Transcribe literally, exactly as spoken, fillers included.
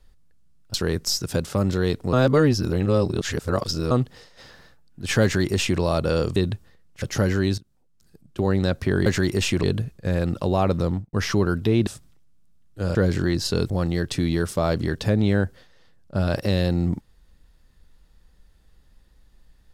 rates, the Fed funds rate, the Treasury issued a lot of treasuries during that period. Treasury issued, and a lot of them were shorter dated uh, treasuries, so one year, two year, five year, ten year, uh, and